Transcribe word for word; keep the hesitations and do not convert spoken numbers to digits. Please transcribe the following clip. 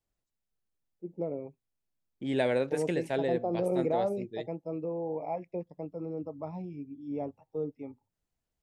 Sí, claro. Y la verdad es Como que que le está sale cantando en bastante, grave, está bastante. cantando alto, está cantando en notas bajas y, y altas todo el tiempo.